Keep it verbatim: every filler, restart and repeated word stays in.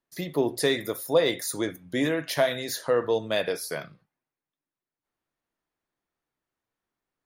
People take the flakes with bitter Chinese herbal medicine.